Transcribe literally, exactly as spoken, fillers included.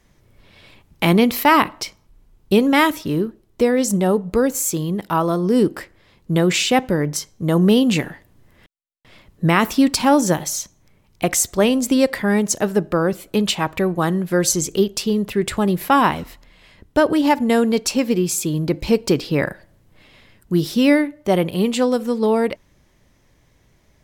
And in fact, in Matthew, there is no birth scene a la Luke, no shepherds, no manger. Matthew tells us, explains the occurrence of the birth in chapter one, verses eighteen through twenty-five, but we have no nativity scene depicted here. We hear that an angel of the Lord